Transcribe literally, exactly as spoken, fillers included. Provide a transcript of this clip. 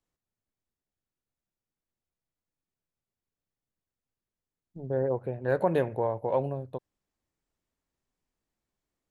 Ok, ok, đấy là quan điểm của của ông thôi.